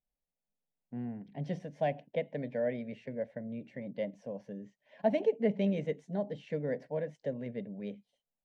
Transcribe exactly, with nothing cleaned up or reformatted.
Mm, and just it's like get the majority of your sugar from nutrient dense sources. I think it, the thing is, it's not the sugar; it's what it's delivered with.